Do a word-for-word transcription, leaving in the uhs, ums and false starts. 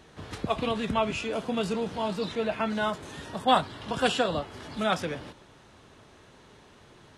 اكو نظيف ما بشي، اكو مزروف ما مزروف، شو لحمنا اخوان. بقى الشغله مناسبه